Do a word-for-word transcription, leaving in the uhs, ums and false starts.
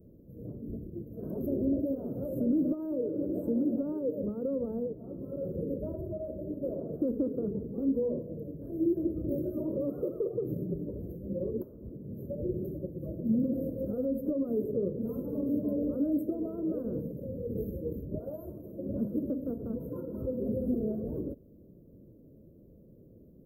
सुमित भाई सुमित भाई मारो भाई अब इसको मार इसको अब इसको मारना